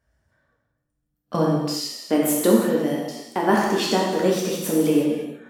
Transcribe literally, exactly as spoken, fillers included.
Und wenn's dunkel wird, erwacht die Stadt richtig zum Leben.